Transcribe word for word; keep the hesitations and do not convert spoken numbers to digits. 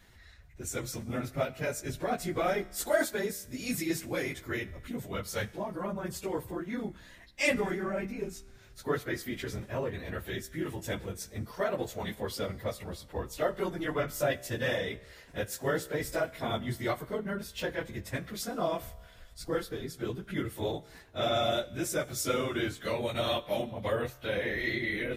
This episode of the Nerdist Podcast is brought to you by Squarespace, the easiest way to create a beautiful website, blog, or online store for you and or your ideas. Squarespace features an elegant interface, beautiful templates, incredible twenty-four seven customer support. Start building your website today at squarespace dot com. Use the offer code Nerdist at checkout to get ten percent off. Squarespace, build it beautiful. Uh, this episode is going up on my birthday.